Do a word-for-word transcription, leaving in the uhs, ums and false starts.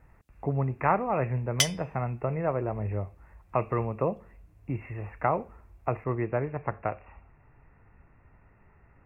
Comunicar-ho a l'Ajuntament de Sant Antoni de Vilamajor, al promotor i, si s'escau, als propietaris afectats.